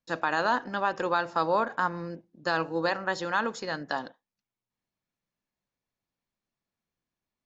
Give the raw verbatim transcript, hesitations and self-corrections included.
separada no va trobar el favor amb del govern regional occidental.